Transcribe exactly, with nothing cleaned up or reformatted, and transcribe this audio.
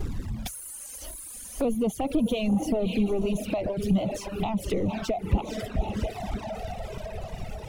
was the second game to be released by Ultimate after Jetpack.